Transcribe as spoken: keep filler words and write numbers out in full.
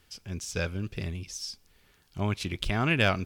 and seven pennies. I want you to count it out